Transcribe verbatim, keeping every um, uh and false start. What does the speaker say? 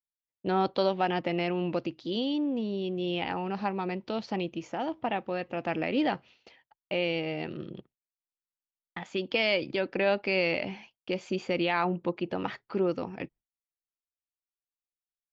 No todos van a tener un botiquín ni, ni a unos armamentos sanitizados para poder tratar la herida. Em, Así que yo creo que, que sí sería un poquito más crudo el